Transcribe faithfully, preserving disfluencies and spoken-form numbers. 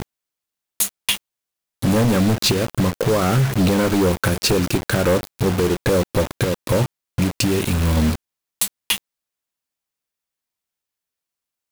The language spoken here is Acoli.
Nyanya mucek makwar gin aryo kacel ki karot mubedo te opok te opok gitye ingom.